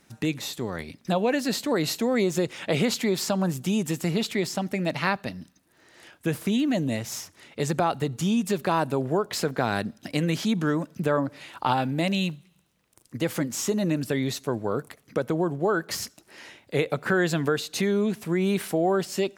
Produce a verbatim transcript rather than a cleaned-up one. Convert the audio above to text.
big story. Now, what is a story? A story is a, a history of someone's deeds. It's a history of something that happened. The theme in this is about the deeds of God, the works of God. In the Hebrew, there are uh, many different synonyms that are used for work, but the word works, it occurs in verse two, three, four, six,